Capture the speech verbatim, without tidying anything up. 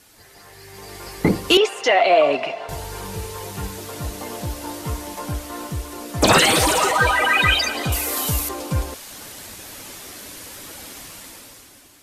Easter egg.